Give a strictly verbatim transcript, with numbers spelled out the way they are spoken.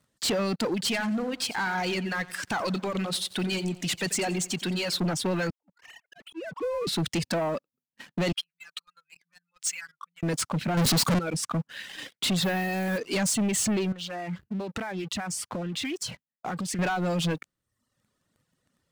to utiahnuť a jednak tá odbornosť tu nie, tí špecialisti tu nie sú na Slovensku takí, ako sú v týchto veľkých biatlonových veľmociach ako Nemecko, Francúzsko, Norsko. Čiže ja si myslím, že bol pravý čas skončiť. Ako si vravel, že